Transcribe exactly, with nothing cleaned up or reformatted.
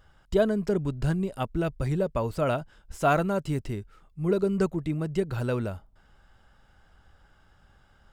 त्यानंतर बुद्धांनी आपला पहिला पावसाळा सारनाथ येथे मुळगंधकुटीमध्ये घालवला.